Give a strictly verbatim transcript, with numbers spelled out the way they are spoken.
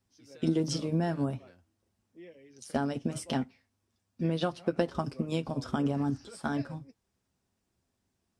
Il le dit lui-même, ouais. C'est un mec mesquin. Mais genre, tu peux pas être rancunier contre un gamin de cinq ans.